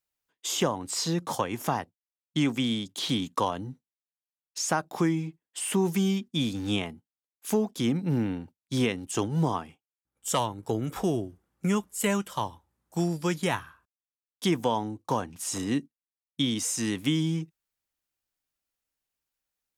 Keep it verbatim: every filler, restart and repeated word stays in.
上次開發猶為期間，社區數位語言附近唔嚴重埋，張公埔玉照堂古物也，結網趕子，意思為